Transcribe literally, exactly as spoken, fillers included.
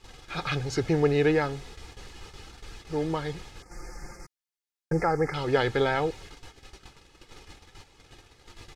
อ่านหนังสือพิมพ์วันนี้หรือยังรู้ไหมมันกลายเป็นข่าวใหญ่ไปแล้ว